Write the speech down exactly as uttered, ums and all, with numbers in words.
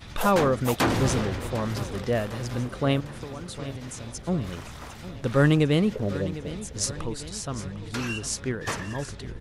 power of making visible forms of the dead has been claimed for one sort of incense only. The burning of any kind of incense is supposed to summon viewless spirits in multitudes.